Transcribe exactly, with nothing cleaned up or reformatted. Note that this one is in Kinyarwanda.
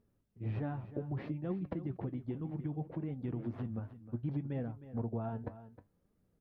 J Umushinga w Itegeko rigena uburyo bwo kurengera ubuzima bw ibimera mu Rwanda